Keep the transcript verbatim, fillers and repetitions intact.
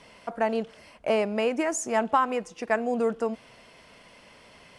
pranin e medjas, janë pamjet që kanë mundur të